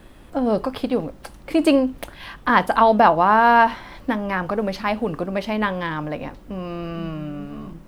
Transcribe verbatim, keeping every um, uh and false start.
เออก็คิดอยู่จริงๆอาจจะเอาแบบว่านางงามก็ดูไม่ใช่หุ่นก็ดูไม่ใช่นางงามอะไรเงี้ยอืม